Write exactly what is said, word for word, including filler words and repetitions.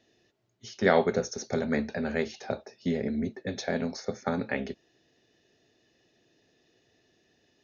Ich glaube, dass das Parlament ein Recht hat, hier im Mitentscheidungsverfahren eingebunden zu werden.